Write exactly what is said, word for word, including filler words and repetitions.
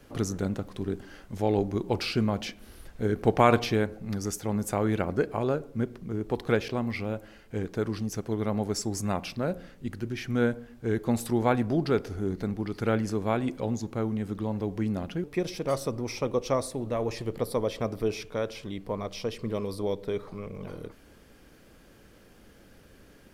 prezydenta, który wolałby otrzymać poparcie ze strony całej Rady, ale my, podkreślam, że te różnice programowe są znaczne i gdybyśmy konstruowali budżet, ten budżet realizowali, on zupełnie wyglądałby inaczej. Pierwszy raz od dłuższego czasu udało się wypracować nadwyżkę, czyli ponad sześć milionów złotych